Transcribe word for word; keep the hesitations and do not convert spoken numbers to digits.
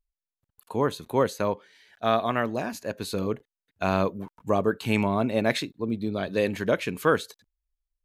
Of course, of course. So uh, on our last episode, uh, Robert came on, and actually, let me do my, the introduction first.